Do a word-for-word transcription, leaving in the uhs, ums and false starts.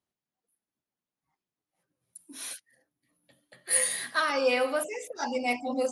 Ah, eu você sabe, né, como eu